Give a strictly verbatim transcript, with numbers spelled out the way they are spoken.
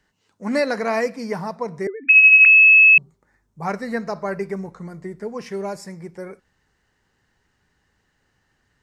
उन्हें लग रहा है कि यहाँ पर देवेंद्र भारतीय जनता पार्टी के मुख्यमंत्री थे वो शिवराज सिंह की तरह